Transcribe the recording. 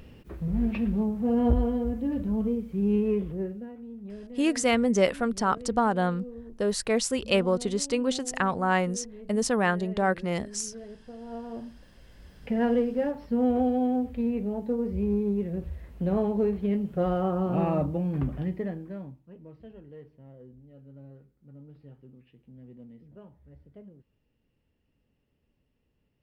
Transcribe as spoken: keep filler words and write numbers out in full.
He examined it from top to bottom, though scarcely able to distinguish its outlines in the surrounding darkness. Ah bon, elle était là-dedans. Oui. Bon, ça je l'ai, ça. Il y a de la Madame Le Cerf de Gaucher qui m'avait donné ça. Bon, c'est à nous.